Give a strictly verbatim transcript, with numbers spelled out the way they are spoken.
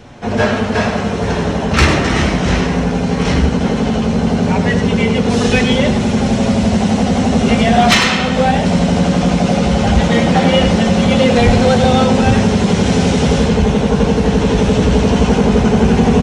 आपने इसके नीचे मोटर लगी है, ये गैर लगा हुआ है, बेल्ट के लिए बेल्ट कवर लगा हुआ है।